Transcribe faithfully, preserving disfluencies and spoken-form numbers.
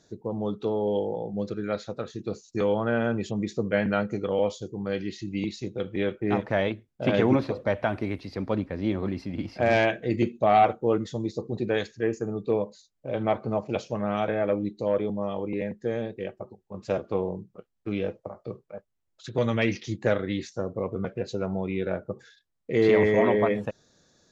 qua molto, molto rilassata la situazione. Mi sono visto band anche grosse come gli A C D C, per dirti. Ok, sì, eh, che uno di, si aspetta anche che ci sia un po' di casino con gli A C D C. Eh, e di Purple, mi sono visto appunto i Dire Straits, è venuto eh, Mark Knopfler a suonare all'Auditorium a Oriente, che ha fatto un concerto, lui è proprio, è, secondo me, il chitarrista, proprio, a me piace da morire, ecco. E... Sì, è un suono pazzesco.